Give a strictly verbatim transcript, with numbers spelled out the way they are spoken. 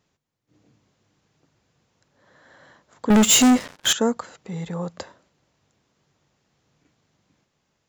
включи шаг вперед